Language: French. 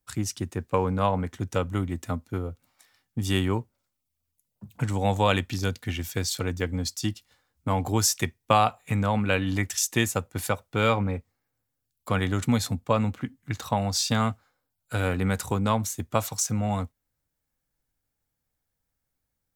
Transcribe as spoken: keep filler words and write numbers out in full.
prises qui n'étaient pas aux normes et que le tableau il était un peu euh, vieillot. Je vous renvoie à l'épisode que j'ai fait sur les diagnostics. Mais en gros, c'était pas énorme. Là, l'électricité, ça peut faire peur, mais quand les logements ils sont pas non plus ultra anciens, euh, les mettre aux normes, c'est pas forcément un...